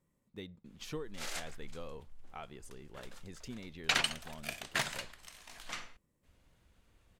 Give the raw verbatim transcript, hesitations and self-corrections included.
they shorten it as they go. Obviously, like his teenage years aren't as long as the King's X.